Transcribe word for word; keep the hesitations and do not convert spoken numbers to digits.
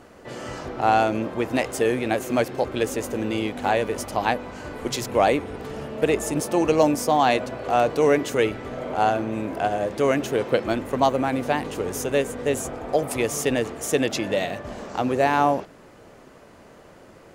Um, with Net two, you know, it's the most popular system in the U K of its type, which is great, but it's installed alongside uh, door entry, um, uh, door entry equipment from other manufacturers. So there's there's obvious syner synergy there, and with our